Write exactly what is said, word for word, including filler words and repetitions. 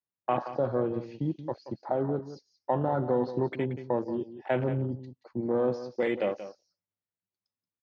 After her defeat of the pirates, Honor goes looking for the Heavenly Commerce Raiders.